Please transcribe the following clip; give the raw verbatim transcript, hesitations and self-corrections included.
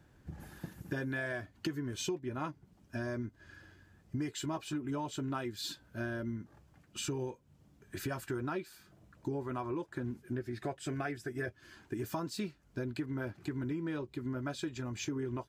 then uh, give him a sub, you know. Um, he makes some absolutely awesome knives. Um, so if you're after a knife, go over and have a look, and, and if he's got some knives that you that you fancy, then give him a give him an email, give him a message, and I'm sure he'll knock